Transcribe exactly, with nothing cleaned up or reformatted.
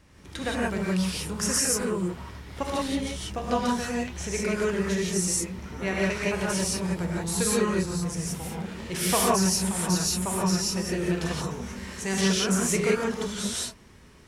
Tout l'accompagne. Donc ça c'est le porte unique, porte d'entrée, c'est l'école de G C C. Et avec répartition d'accompagnement selon les besoins des enfants. Et formation, formation, formation, c'est le travail. C'est un chemin, c'est l'école pour tous.